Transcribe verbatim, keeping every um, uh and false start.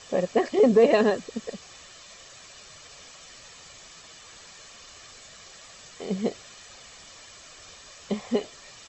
Fuertemente llamativo.